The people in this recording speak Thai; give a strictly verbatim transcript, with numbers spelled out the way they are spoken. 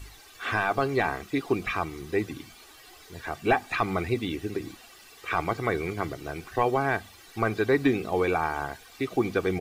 หาบางอย่างที่คุณทำได้ดีนะครับและทำมันให้ดีขึ้นไปอีกถามว่าทำไมถึงต้องทำแบบนั้นเพราะว่ามันจะได้ดึงเอาเวลาที่คุณจะไป